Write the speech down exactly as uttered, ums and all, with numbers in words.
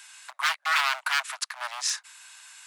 Great night on conference committees.